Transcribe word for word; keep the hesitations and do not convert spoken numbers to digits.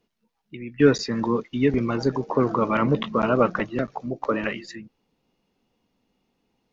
Ibi byose ngo iyo bimaze gukorwa baramutwara bakajya kumukorera izindi